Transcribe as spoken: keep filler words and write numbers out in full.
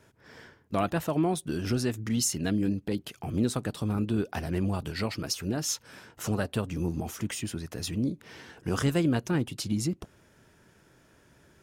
Dans la performance de Joseph Beuys et Nam Yoon Paik en dix-neuf cent quatre-vingt-deux à la mémoire de George Maciunas, fondateur du mouvement Fluxus aux États-Unis, le réveil matin est utilisé pour